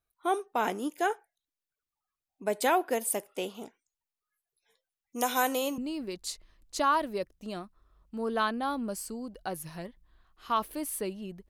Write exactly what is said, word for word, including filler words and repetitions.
हम पानी का बचाव कर सकते हैं। नहाने ਵਿੱਚ ਚਾਰ ਵਿਅਕਤੀਆਂ ਮੌਲਾਨਾ ਮਸੂਦ ਅਜ਼ਹਰ, ਹਾਫਿਜ਼ ਸਈਦ